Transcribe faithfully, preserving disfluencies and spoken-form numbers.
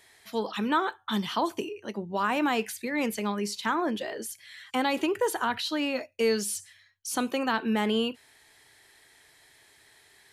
well, I'm not unhealthy. Like, why am I experiencing all these challenges? And I think this actually is something that many